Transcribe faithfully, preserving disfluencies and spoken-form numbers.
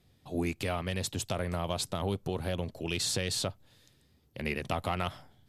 huikeaa menestystarinaa vastaan huippu-urheilun kulisseissa ja niiden takana